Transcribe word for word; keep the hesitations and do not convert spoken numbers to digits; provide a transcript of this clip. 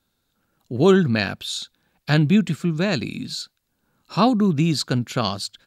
world maps, and beautiful valleys. How do these contrast